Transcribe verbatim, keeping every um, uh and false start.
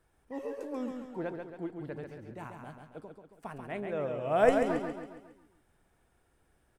กูจะกูกูจะถือดาบนะแล้วก็ฟันแม่งเลย